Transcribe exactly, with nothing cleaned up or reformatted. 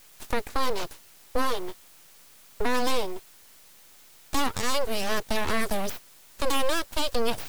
For climate. one. Berlin. They're angry at their elders, and are not taking it